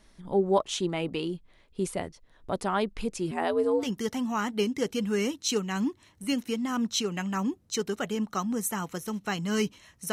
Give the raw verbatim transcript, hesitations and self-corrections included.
or what she may be, he said, but I pity her with all. Tỉnh từ Thanh Hóa đến Thừa Thiên Huế, chiều nắng, riêng phía Nam chiều nắng nóng, chiều tối và đêm có mưa rào và dông vài nơi.